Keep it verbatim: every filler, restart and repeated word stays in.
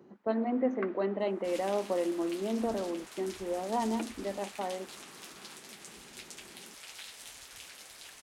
Actualmente se encuentra integrado por el Movimiento Revolución Ciudadana de Rafael.